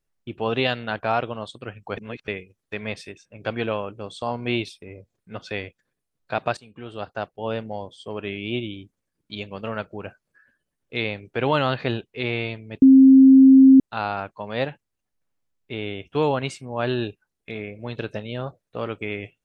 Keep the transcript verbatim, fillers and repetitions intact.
y podrían acabar con nosotros en cuestión de, de meses. En cambio, lo- los zombies, eh, no sé, capaz incluso hasta podemos sobrevivir y, y encontrar una cura. Eh, pero bueno, Ángel, eh, me a comer. Eh, estuvo buenísimo, igual, eh, muy entretenido todo lo que